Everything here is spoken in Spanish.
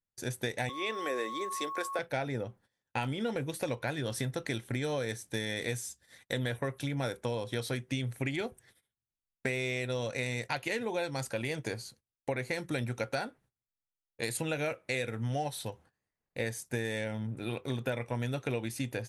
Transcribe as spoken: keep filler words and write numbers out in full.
Este, allí en Medellín siempre está cálido. A mí no me gusta lo cálido. Siento que el frío, este, es el mejor clima de todos. Yo soy team frío, pero eh, aquí hay lugares más calientes. Por ejemplo, en Yucatán es un lugar hermoso. Este, lo- lo- te recomiendo que lo visites.